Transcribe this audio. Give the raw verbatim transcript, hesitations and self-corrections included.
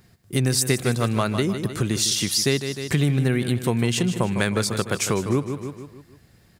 In a statement on Monday, the police chief said preliminary information from members of the patrol group